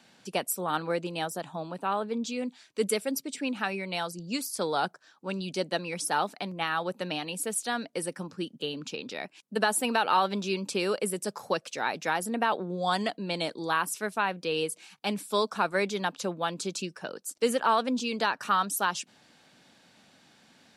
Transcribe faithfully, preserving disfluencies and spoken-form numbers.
to get salon-worthy nails at home with Olive and June, the difference between how your nails used to look when you did them yourself and now with the Mani system is a complete game changer. The best thing about Olive and June too is it's a quick dry. Dries in about one minute, lasts for five days, and full coverage in up to one to two coats. Visit olive and june dot com slash